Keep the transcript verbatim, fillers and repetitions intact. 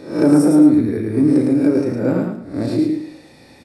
مثلا البنت اللي انت بتحبها ماشي